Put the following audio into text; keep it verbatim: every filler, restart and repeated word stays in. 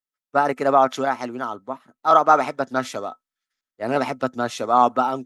بعد كده باقعد شوية حلوين على البحر، أروح بقى باحب أتمشى بقى، يعني أنا باحب أتمشى بقى، أقعد بقى